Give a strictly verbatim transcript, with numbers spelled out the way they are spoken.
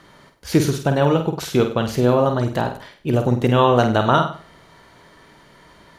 Si suspeneu la cocció quan sigueu a la meitat i la continueu l'endemà,